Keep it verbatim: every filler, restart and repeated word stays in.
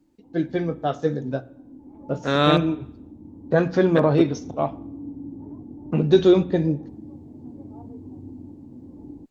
في الفيلم بتاع سيفن ده. بس اه. كان كان فيلم رهيب الصراحة. مدته يمكن